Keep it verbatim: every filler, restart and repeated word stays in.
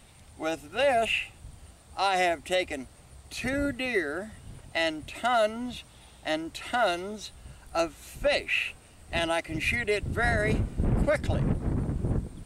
With this, I have taken two deer and tons and tons of fish, and I can shoot it very quickly.